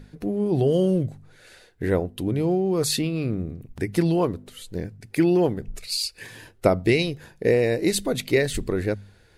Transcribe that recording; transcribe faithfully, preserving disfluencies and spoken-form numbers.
longo, já é um túnel assim de quilômetros, né? De quilômetros. Tá bem? É, esse podcast, o projeto